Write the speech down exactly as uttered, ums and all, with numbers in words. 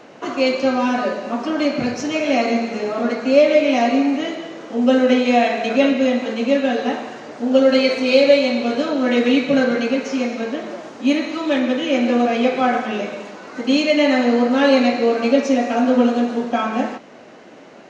ஏற்றவாறு மக்களுடைய பிரச்சனைகளை அறிந்து அவருடைய தேவைகளை அறிந்து உங்களுடைய நிகழ்வு என்பது நிகழ்வு அல்ல, உங்களுடைய சேவை என்பது உங்களுடைய விழிப்புணர்வு நிகழ்ச்சி என்பது இருக்கும் என்பது எந்த ஒரு ஐயப்பாடும் இல்லை. திடீரென ஒரு நாள் எனக்கு ஒரு நிகழ்ச்சியில கலந்து கொள்ளுங்கன்னு கூப்பிட்டாங்க.